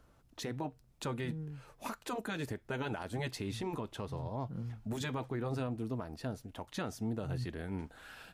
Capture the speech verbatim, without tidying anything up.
제법 저기 음. 확정까지 됐다가 나중에 재심 거쳐서 음. 무죄 받고 이런 사람들도 많지 않습니다. 적지 않습니다, 사실은.